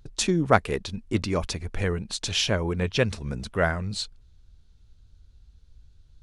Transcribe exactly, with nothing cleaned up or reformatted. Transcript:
too ragged and idiotic appearance to show in a gentleman's grounds.